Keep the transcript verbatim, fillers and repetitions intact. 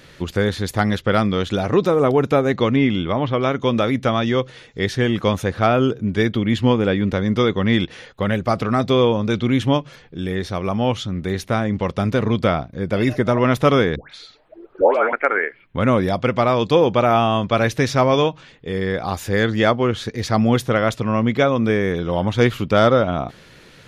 Ustedes están esperando, es la Ruta de la Huerta de Conil. Vamos a hablar con David Tamayo, es el concejal de turismo del Ayuntamiento de Conil. Con el Patronato de Turismo les hablamos de esta importante ruta. Eh, David, ¿qué tal? Buenas tardes. Hola, buenas tardes. Bueno, ya ha preparado todo para, para este sábado, eh, hacer ya pues esa muestra gastronómica donde lo vamos a disfrutar a,